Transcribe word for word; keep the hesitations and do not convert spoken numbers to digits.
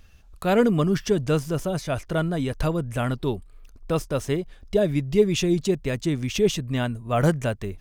कारण मनुष्य जसजसा शास्त्रांना यथावत जाणतो, तसतसे त्या विद्येविषयीचे त्याचे विशेष ज्ञान वाढत जाते.